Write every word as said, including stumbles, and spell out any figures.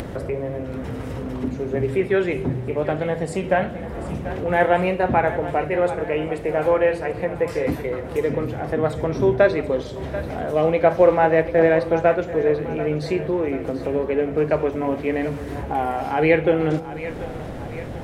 tienen en sus edificios y, y por lo tanto necesitan una herramienta para compartir, porque hay investigadores, hay gente que, que quiere hacer las consultas y pues la única forma de acceder a estos datos pues es ir in situ y con todo lo que ello implica pues no lo tienen uh, abierto en, abierto